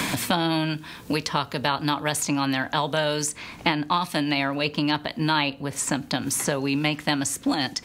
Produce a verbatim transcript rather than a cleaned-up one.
the phone. We talk about not resting on their elbows, and often they are waking up at night with symptoms, so we make them a splint